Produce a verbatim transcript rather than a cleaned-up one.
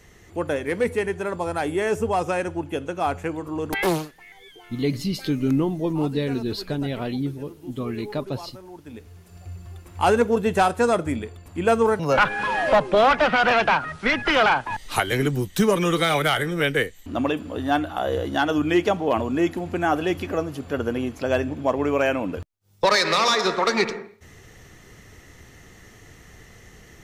പോട്ടെ, രമേശ് ചെന്നിത്തലയുടെ മകൻ ഐ എ എസ് പാസ്സായതിനെ കുറിച്ച് എന്തൊക്കെ ആക്ഷേപമുള്ളൊരു Il existe de nombreux modèles de scanners à livres dont les capacités. അതിനെക്കുറിച്ച് ചർച്ച നടത്തിയില്ലേ? ഇല്ലാന്ന് പറയുന്നത് അല്ലെങ്കിൽ ബുദ്ധി പറഞ്ഞു കൊടുക്കാൻ അവൻ ആരെങ്കിലും വേണ്ടേ? നമ്മൾ ഞാൻ ഞാനത് ഉന്നയിക്കാൻ പോവാണ്. ഉന്നയിക്കുമ്പോൾ പിന്നെ അതിലേക്ക് കിടന്ന് ചുറ്റെടുത്ത് എനിക്ക് ചില കാര്യം കൂടി മറുപടി പറയാനും ഉണ്ട്. കുറെ നാളായി ഇത് തുടങ്ങിയിട്ട്